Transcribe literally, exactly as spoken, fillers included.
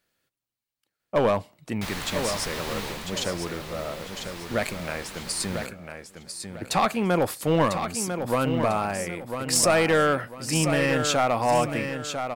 Oh well, didn't get a chance oh well. to say hello to them. Wish I would have uh, recognized them soon. Recognized them soon. The Talking Metal forums, Talking Metal run forums, by run Exciter, Z-Man, Shotaholic,